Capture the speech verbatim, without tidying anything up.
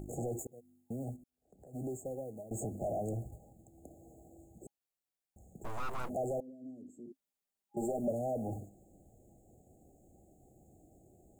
Pode deixar guardado essa palavra. Rapaziada, é brabo.